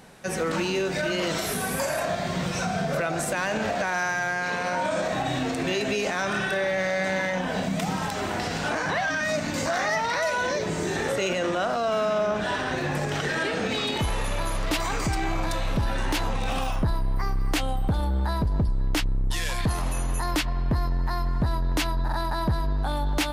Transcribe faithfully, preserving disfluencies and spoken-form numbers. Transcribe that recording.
That's a real gift from Santa, baby Amber. Hi, hi, hi. Say hello.